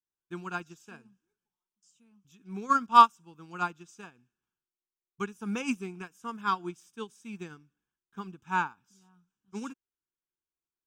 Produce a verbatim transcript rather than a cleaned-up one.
than what I just said. It's true. More impossible than what I just said. But it's amazing that somehow we still see them come to pass. Yeah, and what